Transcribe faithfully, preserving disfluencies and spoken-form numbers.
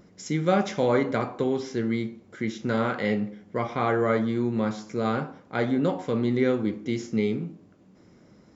Siva Choy Dato Sri Krishna and Rahayu Mahzam are you not familiar with these name